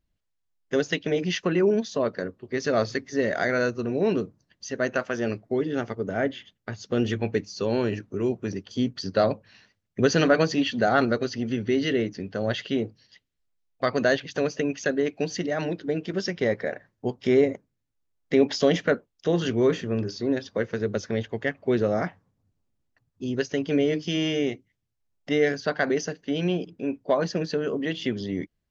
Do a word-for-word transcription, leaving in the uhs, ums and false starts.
Então você tem que meio que escolher um só, cara. Porque, sei lá, se você quiser agradar todo mundo, você vai estar fazendo coisas na faculdade, participando de competições, grupos, equipes e tal. E você não vai conseguir estudar, não vai conseguir viver direito. Então, acho que faculdade, a questão você tem que saber conciliar muito bem o que você quer, cara. Porque tem opções para todos os gostos, vamos dizer assim, né? Você pode fazer basicamente qualquer coisa lá. E você tem que meio que ter sua cabeça firme em quais são os seus objetivos.